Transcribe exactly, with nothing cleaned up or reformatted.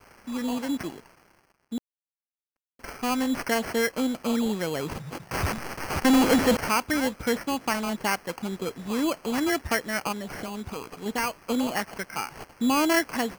You need indeed. Common stressor in any relationship. Honey is the top-rated personal finance app that can get you and your partner on the same page without any extra cost. Monarch has